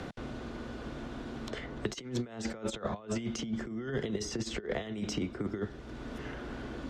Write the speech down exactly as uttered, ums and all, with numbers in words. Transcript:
The team's mascots are Ozzie T. Cougar and his sister Annie T. Cougar.